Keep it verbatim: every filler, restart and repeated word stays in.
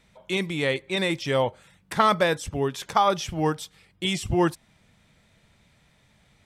N B A, N H L, combat sports, college sports, esports.